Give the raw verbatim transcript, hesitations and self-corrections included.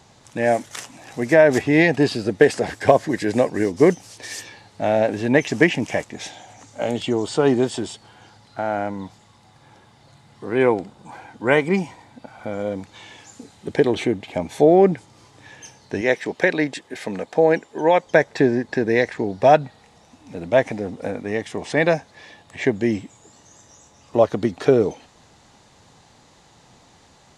Now we go over here, this is the best I've got, which is not real good. Uh, there's an exhibition cactus. As you'll see, this is um, real raggedy. Um, the petals should come forward. The actual petalage is from the point right back to the, to the actual bud, at the back of the, uh, the actual centre. It should be like a big curl.